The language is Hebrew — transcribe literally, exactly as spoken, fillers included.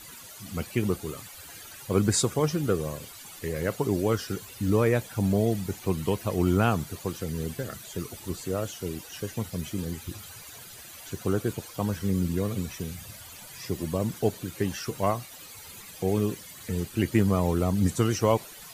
מכיר בכולם. אבל בסופו של דבר, היה פה אירוע שלא היה כמוהו בתולדות העולם, ככל שאני יודע, של אוכלוסייה של שש מאות וחמישים אלף איש, שקולטת תוך כמה שנים מיליון אנשים, שרובם או פליטי שואה, או פליטים מהעולם, ניצולי שואה,